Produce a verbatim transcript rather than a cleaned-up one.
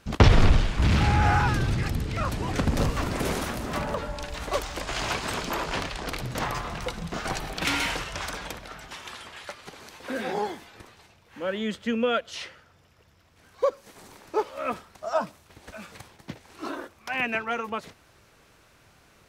Might have used too much. Man, that rattled my...